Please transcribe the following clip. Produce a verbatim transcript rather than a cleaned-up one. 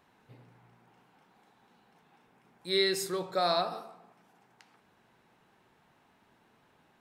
ये श्लोका